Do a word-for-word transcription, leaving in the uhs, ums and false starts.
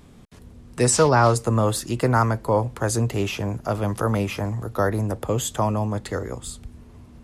This allows the most economical presentation of information regarding the post-tonal materials.